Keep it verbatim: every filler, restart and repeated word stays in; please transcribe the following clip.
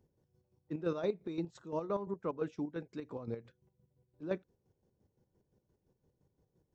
In the right pane, scroll down to Troubleshoot and click on it. Select